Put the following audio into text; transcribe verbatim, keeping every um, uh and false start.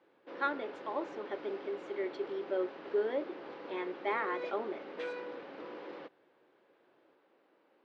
Comets also have been considered to be both good and bad omens.